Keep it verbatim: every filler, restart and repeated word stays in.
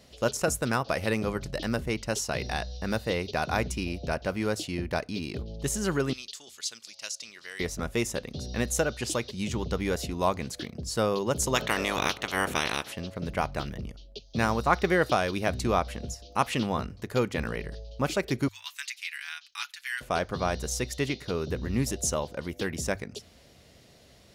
Let's test them out by heading over to the M F A test site at m f a dot i t dot w s u dot e u. This is a really neat tool for simply testing your various M F A settings, and it's set up just like the usual W S U login screen. So let's select our new OctaVerify option from the drop-down menu. Now with OctaVerify, we have two options. Option one, the code generator. Much like the Google Authenticator app, OctaVerify provides a six-digit code that renews itself every thirty seconds.